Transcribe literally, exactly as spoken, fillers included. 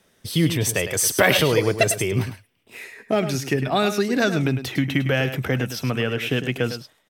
Huge, Huge mistake, mistake, especially, especially with this team. I'm just kidding. Honestly, it hasn't been too, too bad compared to some of the other shit because